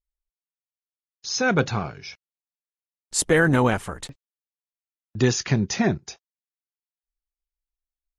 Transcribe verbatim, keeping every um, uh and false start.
Sabotage. Spare no effort. Discontent.